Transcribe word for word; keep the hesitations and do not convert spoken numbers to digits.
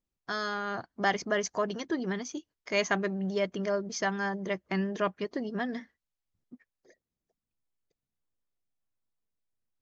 eee, baris-baris coding-nya tuh gimana sih? Kayak sampai dia tinggal bisa nge-drag and drop-nya tuh gimana?